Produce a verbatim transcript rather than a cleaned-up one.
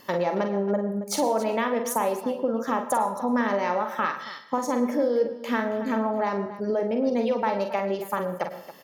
อันเนี้ยมันมันโชว์ในหน้าเว็บไซต์ที่คุณลูกค้าจองเข้ามาแล้วอะค่ะเพราะฉะนั้นคือทางทางโรงแรมเลยไม่มีนโยบายในการรีฟันกับ